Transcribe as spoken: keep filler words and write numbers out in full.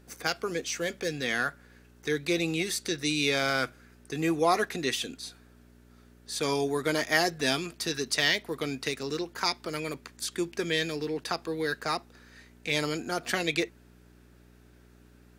peppermint shrimp in there, they're getting used to the uh, the new water conditions. So we're going to add them to the tank. We're going to take a little cup and I'm going to scoop them in a little Tupperware cup. And I'm not trying to get